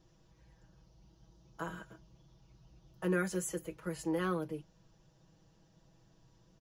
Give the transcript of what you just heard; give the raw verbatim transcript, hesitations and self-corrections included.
uh, a narcissistic personality